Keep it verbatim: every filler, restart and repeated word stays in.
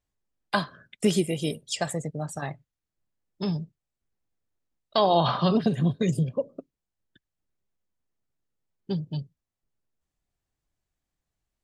あ、ぜひぜひ聞かせてください。うん。ああ、なんでもいいよ。うんうん。